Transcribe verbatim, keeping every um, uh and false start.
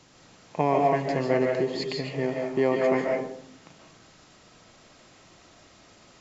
All our friends and relatives came here, we all tried.